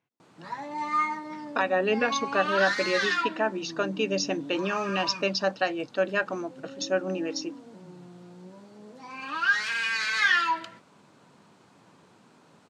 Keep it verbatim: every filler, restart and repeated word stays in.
Paralelo a su carrera periodística, Visconti desempeñó una extensa trayectoria como profesor universitario.